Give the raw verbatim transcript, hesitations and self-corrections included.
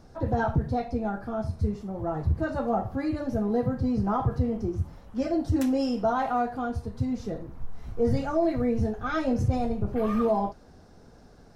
About protecting our constitutional rights. Because of our freedoms and liberties and opportunities given to me by our Constitution is the only reason I am standing before you all